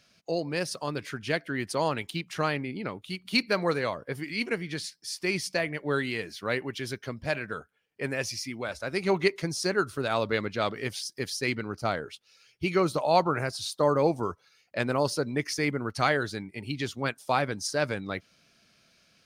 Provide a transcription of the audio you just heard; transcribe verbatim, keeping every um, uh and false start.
Ole Miss on the trajectory it's on and keep trying to, you know, keep keep them where they are. If even if he just stays stagnant where he is, right, which is a competitor in the S E C West, I think he'll get considered for the Alabama job if if Saban retires. He goes to Auburn and has to start over, and then all of a sudden Nick Saban retires and, and he just went five and seven. Like,